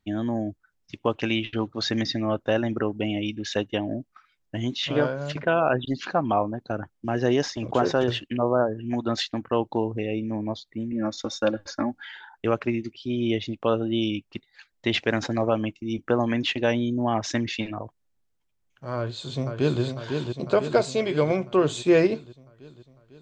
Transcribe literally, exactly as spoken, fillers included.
ganhando, tipo aquele jogo que você mencionou até, lembrou bem aí do sete a um. A gente chega, É, fica, a gente fica mal, né, cara? Mas aí, assim, com com essas certeza. novas mudanças que estão para ocorrer aí no nosso time, nossa seleção, eu acredito que a gente pode ter esperança novamente de pelo menos chegar em uma semifinal. Ah, isso sim, beleza. Então fica assim, amigão. Vamos torcer aí.